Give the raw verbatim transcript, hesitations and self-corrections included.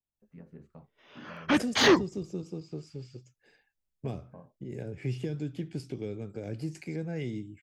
ってやつですか？あ、そうそうそうそうそうそうそうそう。まあ、あ、いや、フィッシュチップスとかなんか味付けがない